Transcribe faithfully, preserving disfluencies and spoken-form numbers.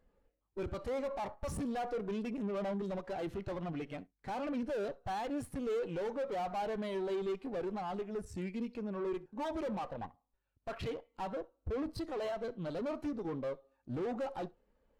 ഒരു പ്രത്യേക പർപ്പസ് ഇല്ലാത്ത ഒരു ബിൽഡിംഗ് എന്ന് വേണമെങ്കിൽ നമുക്ക് ഐഫിൽ ടവറിനെ വിളിക്കാം. കാരണം ഇത് പാരീസിലെ ലോക വ്യാപാര മേളയിലേക്ക് വരുന്ന ആളുകളെ സ്വീകരിക്കുന്നതിനുള്ള ഒരു ഗോപുരം മാത്രമാണ്. പക്ഷേ അത് പൊളിച്ചു കളയാതെ നിലനിർത്തിയത് കൊണ്ട് ലോക